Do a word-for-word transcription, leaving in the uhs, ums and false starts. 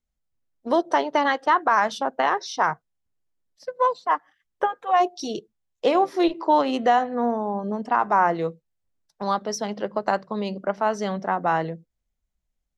botar a internet abaixo até achar. Se vou achar. Tanto é que eu fui incluída no, num trabalho. Uma pessoa entrou em contato comigo para fazer um trabalho.